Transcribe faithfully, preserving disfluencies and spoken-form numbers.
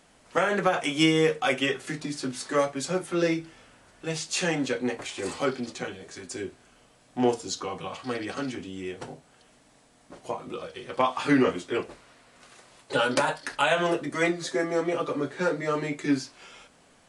Round about a year I get fifty subscribers. Hopefully, let's change that next year. I'm hoping to change next year to more subscribers, like maybe a hundred a year or quite a lot a year, but who knows. You know. Now I'm back. I haven't got the green screen behind me. I've got my curtain behind me because